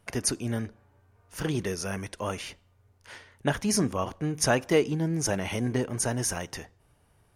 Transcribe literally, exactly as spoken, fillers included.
sagte zu ihnen: Friede sei mit euch. Nach diesen Worten zeigte er ihnen seine Hände und seine Seite.